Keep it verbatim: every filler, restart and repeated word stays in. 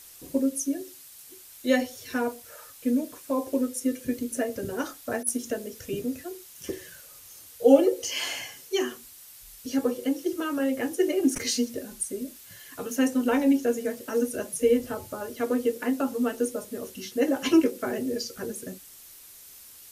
produziert. Ja, ich habe genug vorproduziert für die Zeit danach, weil ich dann nicht reden kann. Und ja, ich habe euch endlich mal meine ganze Lebensgeschichte erzählt. Aber das heißt noch lange nicht, dass ich euch alles erzählt habe, weil ich habe euch jetzt einfach nur mal das, was mir auf die Schnelle eingefallen ist, alles erzählt.